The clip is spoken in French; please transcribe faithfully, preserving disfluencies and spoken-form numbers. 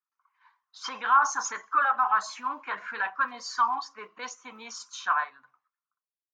C'est grâce à cette collaboration qu'elle fait la connaissance des Destiny's Child.